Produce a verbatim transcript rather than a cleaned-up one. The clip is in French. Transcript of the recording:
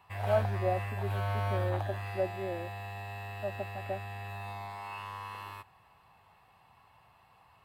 Là, je vais appuyer des trucs, euh, comme tu l'as dit, euh, dans certains cas.